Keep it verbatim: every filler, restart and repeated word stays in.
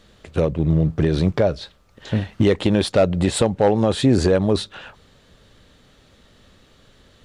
que estava todo mundo preso em casa. Sim. E aqui no estado de São Paulo nós fizemos